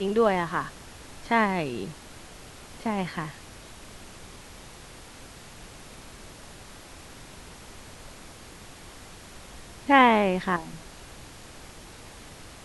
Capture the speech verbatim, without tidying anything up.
จริงด้วยอะค่ะใช่ใช่ค่ะใช่ค่ะ